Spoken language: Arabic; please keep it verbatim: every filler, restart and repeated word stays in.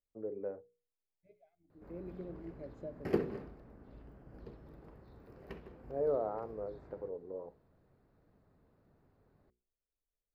الحمد لله. ايه يا عم، كنت قايل لي كده ان انت هتسافر وكده. ايوه يا عم، عايز اسافر والله.